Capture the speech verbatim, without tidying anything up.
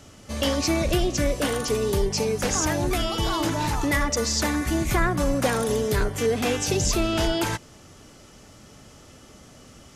一只一只一只一只最像你，拿着橡皮擦不掉你，脑子黑漆漆。